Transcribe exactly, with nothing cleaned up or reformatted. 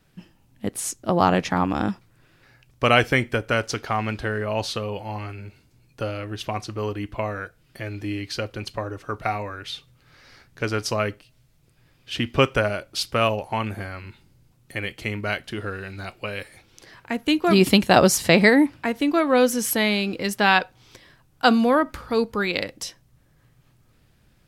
it's a lot of trauma. But I think that that's a commentary also on the responsibility part and the acceptance part of her powers. Because it's like she put that spell on him and it came back to her in that way. I think what, Do you think that was fair? I think what Rose is saying is that a more appropriate